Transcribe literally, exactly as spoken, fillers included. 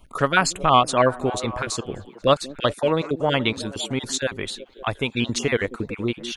Crevassed parts are of course impassable, but by following the windings of the smooth surface, I think the interior could be reached.